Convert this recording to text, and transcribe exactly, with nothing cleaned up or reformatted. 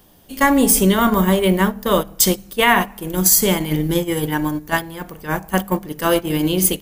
Cami, si no vamos a ir en auto, chequea que no sea en el medio de la montaña, porque va a estar complicado ir y venir si